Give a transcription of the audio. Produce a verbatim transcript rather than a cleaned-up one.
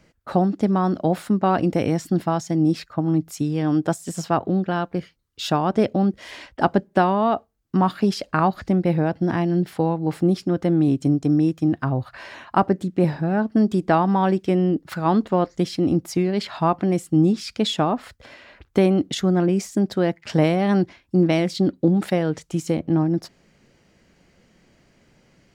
konnte man offenbar in der ersten Phase nicht kommunizieren. Und das, das war unglaublich schade. Und, aber da mache ich auch den Behörden einen Vorwurf, nicht nur den Medien, den Medien auch. Aber die Behörden, die damaligen Verantwortlichen in Zürich, haben es nicht geschafft, den Journalisten zu erklären, in welchem Umfeld diese neunundzwanzig